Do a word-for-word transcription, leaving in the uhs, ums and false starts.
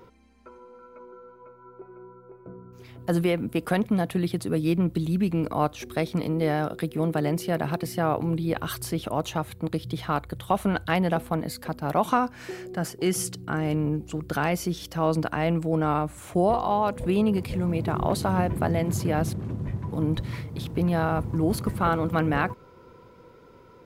Also wir, wir könnten natürlich jetzt über jeden beliebigen Ort sprechen in der Region Valencia. Da hat es ja um die achtzig Ortschaften richtig hart getroffen. Eine davon ist Catarroja. Das ist ein so dreißigtausend Einwohner Vorort, wenige Kilometer außerhalb Valencias. Und ich bin ja losgefahren und man merkt,